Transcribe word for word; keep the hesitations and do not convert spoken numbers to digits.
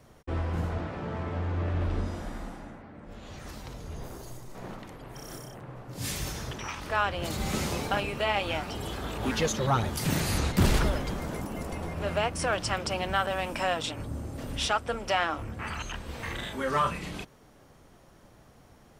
Guardian, are you there yet? We just arrived. Good. The Vex are attempting another incursion. Shut them down. We're on it.